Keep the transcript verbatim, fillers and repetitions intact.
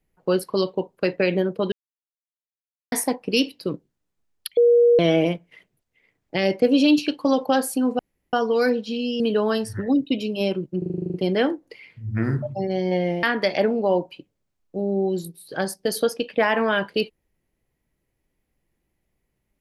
Depois colocou, foi perdendo todo. Essa cripto, é, teve gente que colocou assim o valor de milhões, muito dinheiro, entendeu? Uhum. É, nada, era um golpe. Os, as pessoas que criaram a cripto